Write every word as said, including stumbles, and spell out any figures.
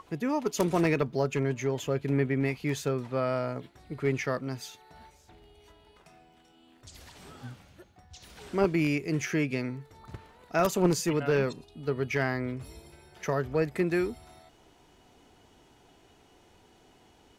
I do hope at some point I get a bludgeoner jewel so I can maybe make use of uh, green sharpness. Might be intriguing. I also want to see what the the Rajang charge blade can do.